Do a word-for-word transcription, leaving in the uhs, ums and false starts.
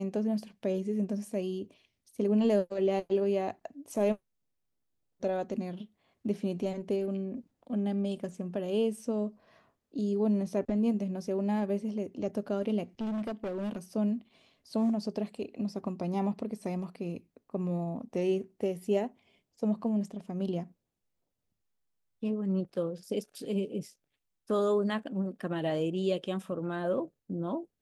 de nuestros países, entonces ahí, si alguna le duele algo, ya sabemos que otra va a tener definitivamente un- una medicación para eso. Y bueno, estar pendientes, no sé, una a veces le, le ha tocado ir a la clínica por alguna razón, somos nosotras que nos acompañamos porque sabemos que, como te, di- te decía, somos como nuestra familia. Qué bonito. Es, es- es todo una, una camaradería que han formado, ¿no?